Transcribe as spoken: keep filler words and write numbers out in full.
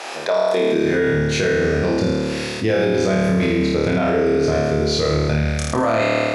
I don't think they're shared with Hilton. Yeah, they're designed for meetings, but they're not really designed for this sort of thing. Right.